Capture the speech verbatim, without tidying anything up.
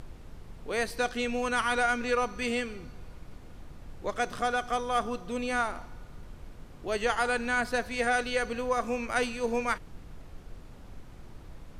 ويستقيمون على أمر ربهم. وقد خلق الله الدنيا وجعل الناس فيها ليبلوهم أيهم